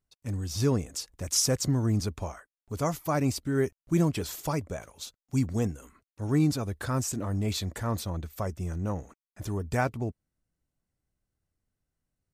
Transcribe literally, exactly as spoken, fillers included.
and resilience that sets Marines apart. With our fighting spirit, we don't just fight battles, we win them. Marines are the constant our nation counts on to fight the unknown. And through adaptable